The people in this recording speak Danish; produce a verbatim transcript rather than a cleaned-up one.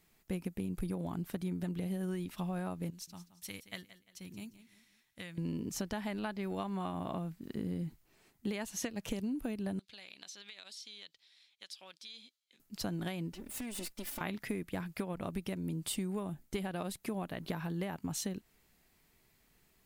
begge ben på jorden, fordi man bliver hævet i fra højre og venstre til alting, ikke? Øhm, så der handler det jo om at, at øh, lære sig selv at kende på et eller andet plan. Og så vil jeg også sige, at jeg tror, de sådan rent fysisk, de fejlkøb, jeg har gjort op igennem mine tyvere, det har da også gjort, at jeg har lært mig selv